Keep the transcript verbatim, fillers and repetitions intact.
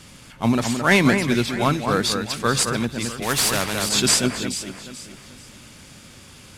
I'm going to frame it through this one verse, and it's First Timothy four seven. It's just simply,